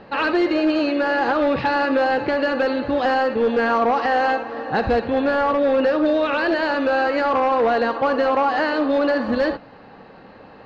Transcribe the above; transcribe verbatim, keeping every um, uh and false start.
عبده ما أوحى ما كذب الفؤاد ما رأى أفتمارونه على ما يرى ولقد رآه نزلة